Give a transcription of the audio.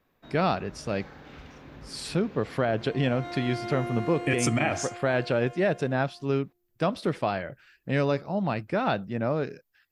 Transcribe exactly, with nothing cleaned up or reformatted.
God, it's like super fragile, you know, to use the term from the book. It's a mess. Fra fragile. It's, yeah, it's an absolute dumpster fire. And you're like, oh my God, you know,